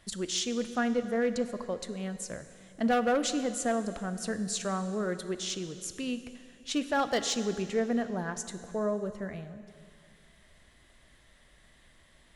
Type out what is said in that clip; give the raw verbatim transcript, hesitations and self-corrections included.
which she would find it very difficult to answer, and although she had settled upon certain strong words which she would speak, she felt that she would be driven at last to quarrel with her aunt.